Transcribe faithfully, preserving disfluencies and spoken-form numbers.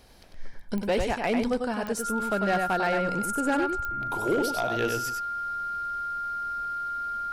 Und welche Eindrücke hattest du von der Verleihung insgesamt? Großartig. Es ist